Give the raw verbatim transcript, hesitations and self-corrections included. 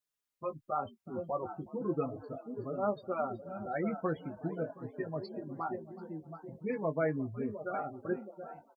fantástico para o futuro da nossa. A infraestrutura que temos que mais. O clima vai nos deixar